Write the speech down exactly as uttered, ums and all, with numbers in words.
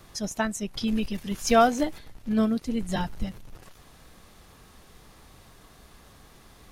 Sostanze chimiche preziose non utilizzate.